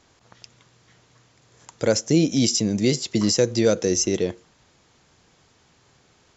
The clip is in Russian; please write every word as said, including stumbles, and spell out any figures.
простые истины двести пятьдесят девятая серия